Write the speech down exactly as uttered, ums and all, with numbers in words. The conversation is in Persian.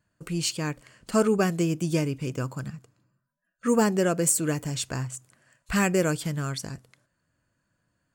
پیش کرد تا روبنده دیگری پیدا کند. روبنده را به صورتش بست. پرده را کنار زد.